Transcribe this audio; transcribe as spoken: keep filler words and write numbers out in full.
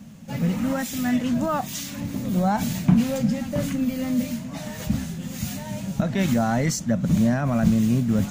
Dua sembilan ribu. Dua. Dua juta sembilan ribu. Oke guys, dapatnya malam ini dua